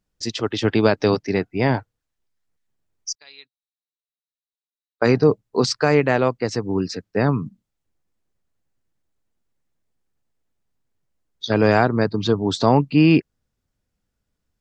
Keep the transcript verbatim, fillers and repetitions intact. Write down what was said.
ऐसी छोटी छोटी बातें होती रहती हैं। उसका ये भाई तो उसका ये डायलॉग कैसे भूल सकते हैं हम। चलो यार मैं तुमसे पूछता हूँ कि